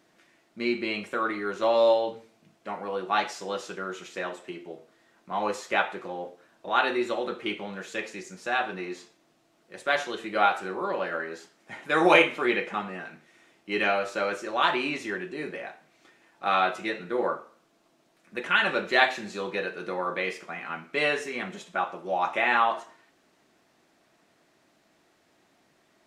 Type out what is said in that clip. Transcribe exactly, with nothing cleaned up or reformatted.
Me being thirty years old, don't really like solicitors or salespeople. I'm always skeptical. A lot of these older people in their sixties and seventies, especially if you go out to the rural areas, they're waiting for you to come in. You know, so it's a lot easier to do that, uh, to get in the door. The kind of objections you'll get at the door are basically, I'm busy, I'm just about to walk out.